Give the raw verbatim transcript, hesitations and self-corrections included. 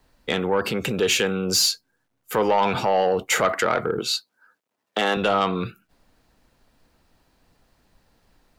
and working conditions for long haul truck drivers. And um,